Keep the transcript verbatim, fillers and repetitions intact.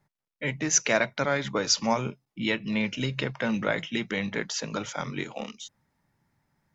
It is characterized by small, yet neatly kept and brightly painted single-family homes.